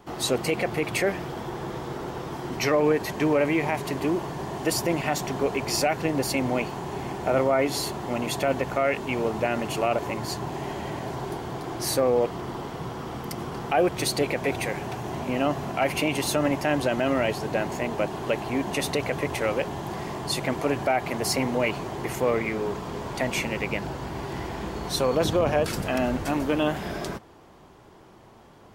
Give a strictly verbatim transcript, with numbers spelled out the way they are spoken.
So take a picture, draw it, do whatever you have to do. This thing has to go exactly in the same way. Otherwise, when you start the car, you will damage a lot of things. So I would just take a picture. You know, I've changed it so many times I memorized the damn thing, but like, you just take a picture of it so you can put it back in the same way before you tension it again. So let's go ahead, and I'm gonna